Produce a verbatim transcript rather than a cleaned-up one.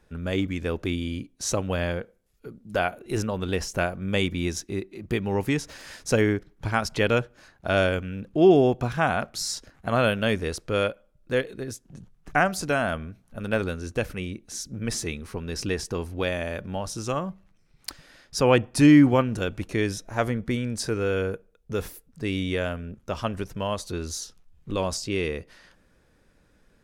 maybe there'll be somewhere that isn't on the list that maybe is a bit more obvious. So perhaps Jeddah, um, or perhaps, and I don't know this, but there, there's Amsterdam and the Netherlands is definitely missing from this list of where Masters are. So I do wonder, because having been to the the the um, the hundredth Masters last year,